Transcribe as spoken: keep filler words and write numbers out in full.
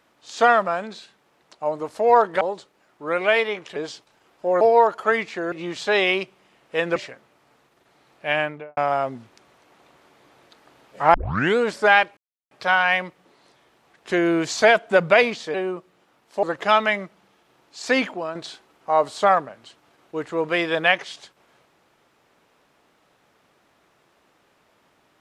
sermons on the four gospels relating to this for the four creatures you see in the vision. And um, I used that time to set the basis for the coming sequence of sermons, which will be the next